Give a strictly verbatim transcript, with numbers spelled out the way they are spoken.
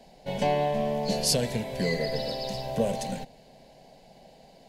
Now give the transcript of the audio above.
സായിക്കൽ പ്യൂറോടുള്ള പ്രാർത്ഥന.